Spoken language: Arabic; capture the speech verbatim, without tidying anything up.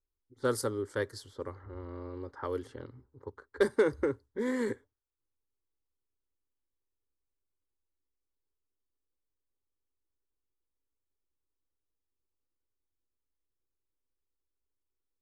مسلسل فاكس بصراحة، آه، ما تحاولش يعني فكك.